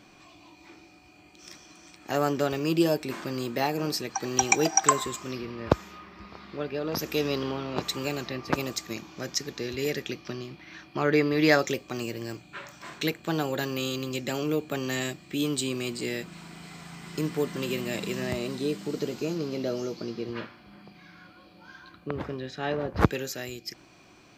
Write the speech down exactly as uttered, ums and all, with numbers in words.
அதை வந்தோடனே மீடியாவை கிளிக் பண்ணி பேக்ரவுண்ட் செலக்ட் பண்ணி ஒயிட் கலர் சூஸ் பண்ணிக்கிறேங்க. உங்களுக்கு எவ்வளோ செகண்ட் வேணுமோ வச்சுக்கோங்க. நான் டென் செகண்ட் வச்சுக்குவேன். வச்சுக்கிட்டு லேயரை கிளிக் பண்ணி மறுபடியும் மீடியாவை கிளிக் பண்ணிக்கிறேங்க. கிளிக் பண்ண உடனே நீங்கள் டவுன்லோட் பண்ண பிஎன்ஜி இமேஜை இம்போர்ட் பண்ணிக்கிறங்க. இதை எங்கேயே கொடுத்துருக்கேன், நீங்கள் டவுன்லோட் பண்ணிக்கிறங்க. கொஞ்சம் சாய்வாச்சு பெருசாகிடுச்சு.